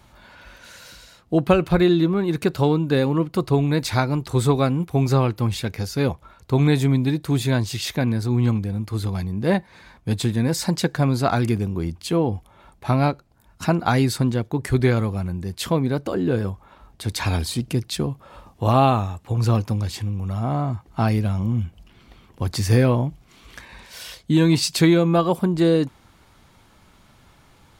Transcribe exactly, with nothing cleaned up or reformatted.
오팔팔일님은 이렇게 더운데 오늘부터 동네 작은 도서관 봉사활동 시작했어요. 동네 주민들이 두 시간씩 시간 내서 운영되는 도서관인데 며칠 전에 산책하면서 알게 된 거 있죠. 방학한 아이 손잡고 교대하러 가는데 처음이라 떨려요. 저 잘할 수 있겠죠. 와, 봉사활동 가시는구나. 아이랑. 멋지세요. 이영희 씨, 저희 엄마가 혼자